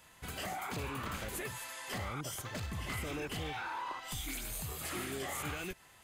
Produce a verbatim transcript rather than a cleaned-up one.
取りにかかる。なんだそれ。その方が気を貫く。